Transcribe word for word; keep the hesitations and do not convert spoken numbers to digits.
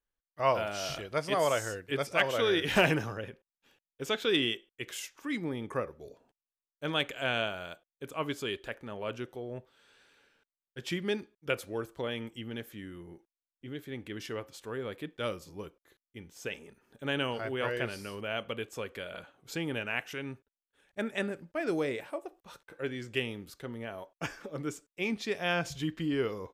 Oh uh, shit! That's not what I heard. It's That's not actually, what I heard. I know, right? It's actually extremely incredible, and like, uh, it's obviously a technological achievement that's worth playing, even if you, even if you didn't give a shit about the story. Like, it does look insane, and I know High we praise. all kind of know that, but it's like, uh, seeing it in action. And and by the way, how the fuck are these games coming out on this ancient ass G P U?